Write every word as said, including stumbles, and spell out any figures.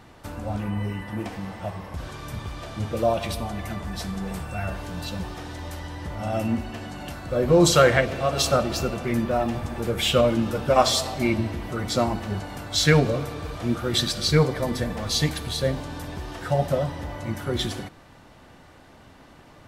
one in the Dominican Republic, with the largest mining companies in the world, Barrick and so on. Um, they've also had other studies that have been done that have shown the dust in, for example, silver increases the silver content by six percent, copper increases the